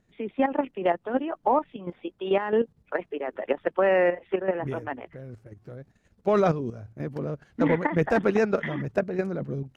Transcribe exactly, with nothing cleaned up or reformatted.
sincicial respiratorio o sincitial respiratorio. Se puede decir de las Bien, dos maneras. Perfecto. ¿eh? Por las dudas. ¿eh? Por la... No, me, me está peleando, no, me está peleando la productora.